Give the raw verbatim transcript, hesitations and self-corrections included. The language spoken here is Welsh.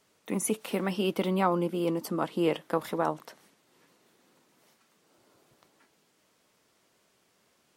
Dwi'n sicr mai hi 'di'r un iawn i fi yn y tymor hir, gawch chi weld.